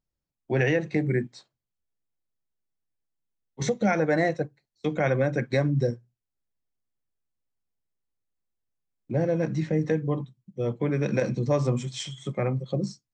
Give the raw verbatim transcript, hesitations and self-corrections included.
والعيال كبرت. وسك على بناتك، سك على بناتك جامده. لا لا لا، دي فايتك برضه ده كل ده. لا انت بتهزر، ما شفتش سك على بناتك خالص.